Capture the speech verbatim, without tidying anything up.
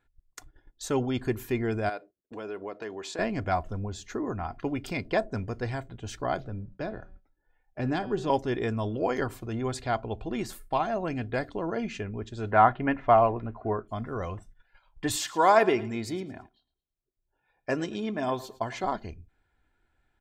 So we could figure that whether what they were saying about them was true or not. But we can't get them, but they have to describe them better. And that resulted in the lawyer for the U S Capitol Police filing a declaration, which is a document filed in the court under oath, describing these emails. And the emails are shocking.